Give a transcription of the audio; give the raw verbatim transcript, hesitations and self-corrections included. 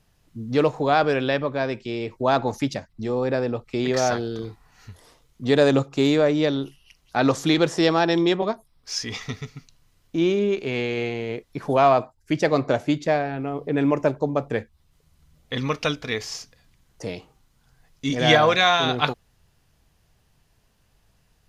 Yo lo jugaba, pero en la época de que jugaba con fichas. Yo era de los que iba Exacto. al. Yo era de los que iba ahí al, a los flippers se llamaban en mi época. Sí. Y, eh, y jugaba ficha contra ficha, ¿no? En el Mortal Kombat tres. El Mortal tres. Sí. Y, y ahora.